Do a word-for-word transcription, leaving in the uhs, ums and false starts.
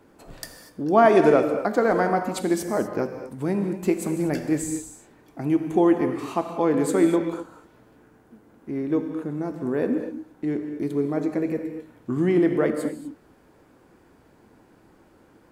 Why you do that? Actually, my mom teach me this part, that when you take something like this and you pour it in hot oil, you saw it look, it look not red, you, it will magically get really bright.